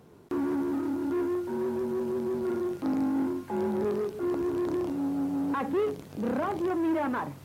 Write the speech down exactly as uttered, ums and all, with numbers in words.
Aquí, Radio Miramar.